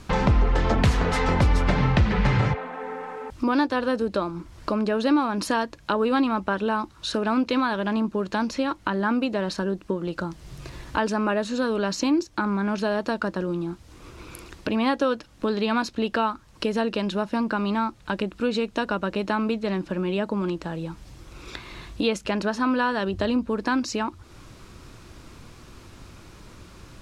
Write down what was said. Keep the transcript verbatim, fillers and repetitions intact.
Bona tarda a tothom. Com ja us hem avançat, avui venim a parlar sobre un tema de gran importància en l'àmbit de la salut pública: els embarassos adolescents amb menors d'edat a Catalunya. Primer de tot, voldríem explicar què és el que ens va fer encaminar aquest projecte cap a aquest àmbit de la infermeria comunitària. I és que ens va semblar de vital importància